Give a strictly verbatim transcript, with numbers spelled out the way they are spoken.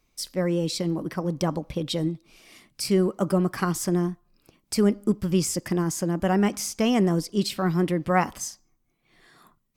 variation, what we call a double pigeon, to a Gomukhasana, to an Upavisa Konasana, but I might stay in those each for one hundred breaths.